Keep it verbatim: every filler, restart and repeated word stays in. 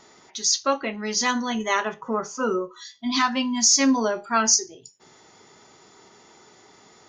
is spoken resembling that of Corfu and having a similar prosody.